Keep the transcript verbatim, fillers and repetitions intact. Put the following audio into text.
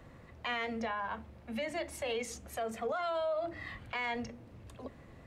And uh, Visit says, says hello, and